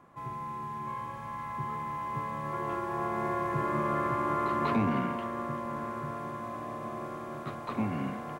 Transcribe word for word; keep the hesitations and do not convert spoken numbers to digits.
Cocoon. Cocoon.